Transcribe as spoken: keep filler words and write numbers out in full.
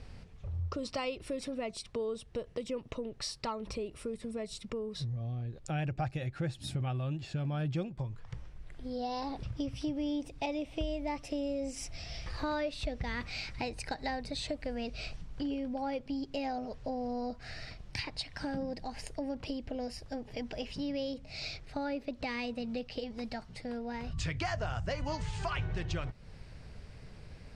Because they eat fruit and vegetables, but the junk punks don't eat fruit and vegetables. Right. I had a packet of crisps for my lunch, so am I a junk punk? Yeah. If you eat anything that is high sugar and it's got loads of sugar in, you might be ill or catch a cold off other people or something. But if you eat five a day, then they keep the doctor away. Together, they will fight the junk.